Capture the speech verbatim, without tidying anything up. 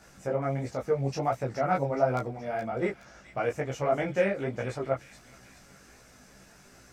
hacer una administración mucho más cercana como es la de la Comunidad de Madrid. Parece que solamente le interesa el tráfico.